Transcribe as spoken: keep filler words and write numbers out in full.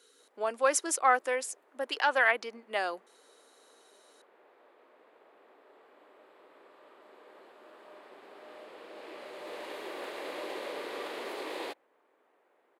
One voice was Arthur's, but the other I didn't know.